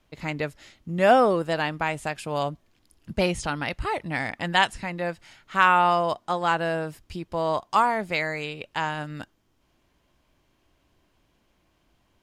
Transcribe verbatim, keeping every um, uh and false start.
I kind of know that I'm bisexual based on my partner. And that's kind of how a lot of people are very, um,